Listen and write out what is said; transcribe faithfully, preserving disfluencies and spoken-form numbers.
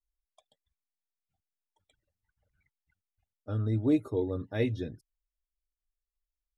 Only we call them agents.